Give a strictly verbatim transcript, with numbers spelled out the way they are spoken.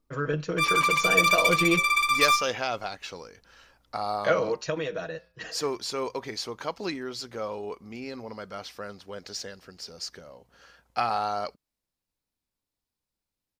Ever been to a Church of Scientology? Yes, I have actually. Um, oh, tell me about it. so, so okay, so a couple of years ago, me and one of my best friends went to San Francisco. Uh,